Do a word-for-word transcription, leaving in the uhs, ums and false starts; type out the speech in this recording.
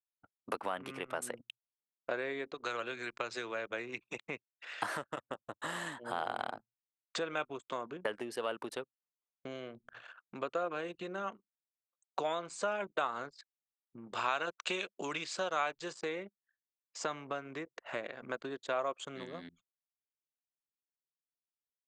भगवान की कृपा से। हुँ। अरे ये तो घरवालों की कृपा से हुआ है भाई। हुँ। हाँ। चल मैं पूछता हूँ अभी। चल तू सवाल पूछो। हुँ। बता भाई कि ना कौन-सा डांस भारत के उड़ीसा राज्य से संबंधित है? मैं तुझे चार ऑप्शन दूँगा। हुँ।